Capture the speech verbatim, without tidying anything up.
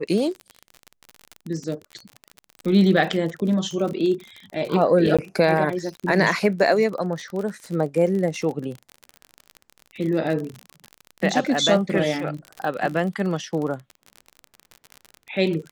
وإيه؟ بالضبط. قولي لي بقى كده هتكوني مشهورة بإيه؟ آآ إيه هاقول إيه أكتر لِك، حاجة عايزة تكوني أنا مشهورة أحب أوي أبقى مشهورة في مجال شغلي. حلو أوي. أنتِ شكلِك أبقى شاطرة بانكر ش يعني. أبقى banker مشهورة. حلو.